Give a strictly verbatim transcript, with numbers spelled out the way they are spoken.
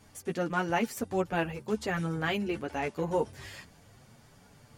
अस्पतालमा लाइफ सपोर्टमा रहेको च्यानल नाइनले बताएको हो।